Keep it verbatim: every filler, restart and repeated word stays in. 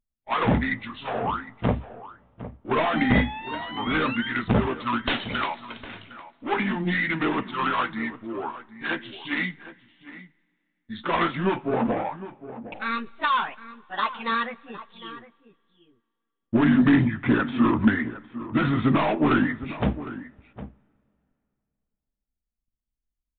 I don't need your story. What I need is for them to get his military discount. What do you need a military I D for? Can't you see? He's got his uniform on. I'm sorry, but I cannot assist you. What do you mean you can't serve me? This is an outrage.